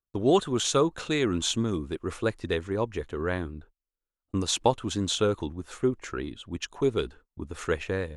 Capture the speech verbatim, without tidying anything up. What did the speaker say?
The water was so clear and smooth it reflected every object around, and the spot was encircled with fruit trees which quivered with the fresh air.